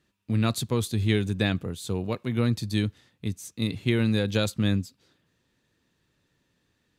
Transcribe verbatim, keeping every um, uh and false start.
we're not supposed to hear the dampers. So what we're going to do, it's here in the adjustments,